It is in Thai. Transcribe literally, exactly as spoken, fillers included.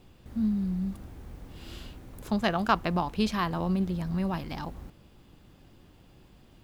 อืมสงสัยต้องกลับไปบอกพี่ชายแล้วว่าไม่เลี้ยงไม่ไหวแล้ว